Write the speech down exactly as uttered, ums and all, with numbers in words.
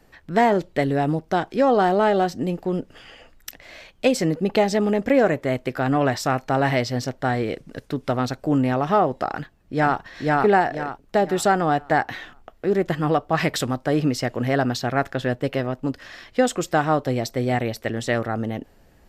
välttelyä, mutta jollain lailla niin kuin, ei se nyt mikään semmoinen prioriteettikaan ole saattaa läheisensä tai tuttavansa kunnialla hautaan. Ja, ja kyllä ja, täytyy ja, sanoa, että yritän olla paheksumatta ihmisiä, kun he elämässään ratkaisuja tekevät, mutta joskus tämä hautajaisten järjestelyn seuraaminen